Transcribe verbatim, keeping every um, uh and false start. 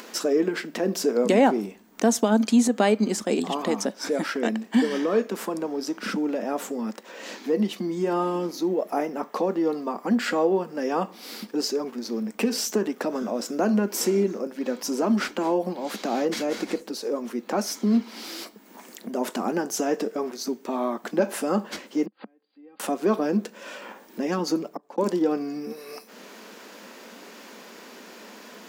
israelischen Tänze irgendwie. Ja, ja. Das waren diese beiden israelischen ah, Tänze. Sehr schön. Junge Leute von der Musikschule Erfurt. Wenn ich mir so ein Akkordeon mal anschaue, naja, das ist irgendwie so eine Kiste, die kann man auseinanderziehen und wieder zusammenstauchen. Auf der einen Seite gibt es irgendwie Tasten und auf der anderen Seite irgendwie so ein paar Knöpfe. Jedenfalls sehr verwirrend. Naja, so ein Akkordeon